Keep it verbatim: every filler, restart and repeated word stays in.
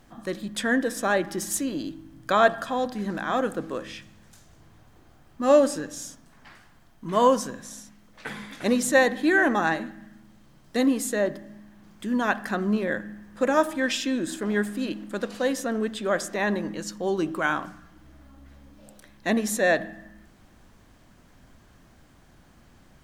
that he turned aside to see, God called to him out of the bush, "Moses, Moses." And he said, "Here am I." Then he said, "Do not come near. Put off your shoes from your feet, for the place on which you are standing is holy ground." And he said,